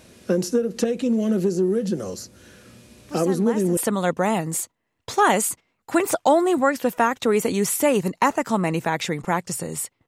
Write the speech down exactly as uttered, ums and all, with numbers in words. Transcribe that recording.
instead of taking one of his originals. I was with him with similar brands. Plus, Quince only works with factories that use safe and ethical manufacturing practices.